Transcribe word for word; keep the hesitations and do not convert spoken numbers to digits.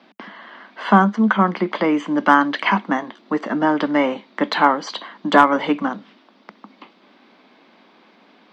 Fathom currently plays in the band Catmen with Imelda May, guitarist Daryl Higman.